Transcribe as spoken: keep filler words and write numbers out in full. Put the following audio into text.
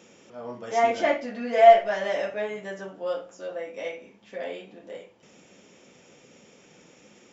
ya I tried to do that but like apparently it doesn't work so like I trying to like